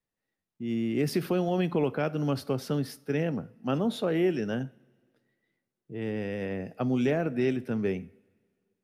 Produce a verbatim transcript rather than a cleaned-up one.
E esse foi um homem colocado numa situação extrema, mas não só ele, né? É, a mulher dele também.